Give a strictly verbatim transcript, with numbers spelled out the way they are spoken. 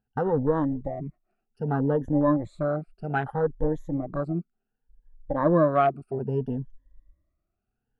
I will run, then, till my legs no longer serve, till my heart bursts in my bosom, but I will arrive before they do.